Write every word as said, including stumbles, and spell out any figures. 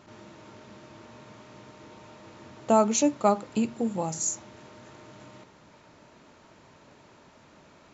так же как и у вас